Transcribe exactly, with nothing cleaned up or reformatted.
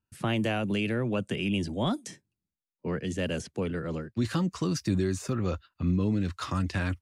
find out later what the aliens want? Or is that a spoiler alert? We come close to, there's sort of a, a moment of contact